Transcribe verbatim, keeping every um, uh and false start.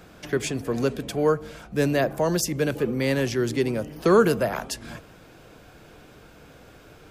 prescription for Lipitor, then that pharmacy benefit manager is getting a third of that.